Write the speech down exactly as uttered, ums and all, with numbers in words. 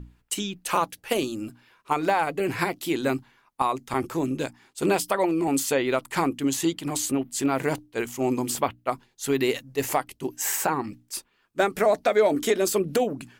T. Tut Payne. Han lärde den här killen allt han kunde. Så nästa gång någon säger att countrymusiken har snott sina rötter från de svarta så är det de facto sant. Vem pratar vi om? Killen som dog